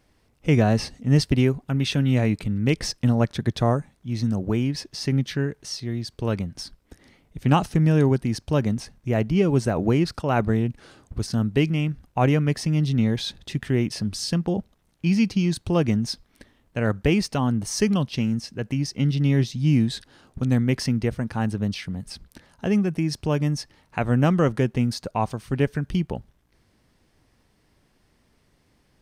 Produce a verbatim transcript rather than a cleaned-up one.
Hey guys, in this video I'm going to be showing you how you can mix an electric guitar using the Waves Signature Series plugins. If you're not familiar with these plugins, the idea was that Waves collaborated with some big name audio mixing engineers to create some simple, easy to use plugins that are based on the signal chains that these engineers use when they're mixing different kinds of instruments. I think that these plugins have a number of good things to offer for different people.